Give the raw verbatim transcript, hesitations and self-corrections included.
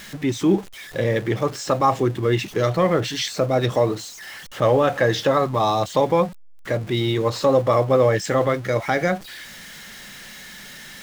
بيسوق آه، بيحط السبعة فوق، يعتبر ما بيشيلش السبعة دي خالص. فهو كان اشتغل مع عصابة، كان بيوصله بقى، هما لو هيسرقوا بنك أو حاجة